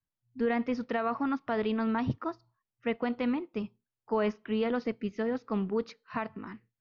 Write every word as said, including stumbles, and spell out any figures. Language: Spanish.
Durante su trabajo en Los Padrinos Mágicos, frecuentemente co-escribía los episodios con Butch Hartman.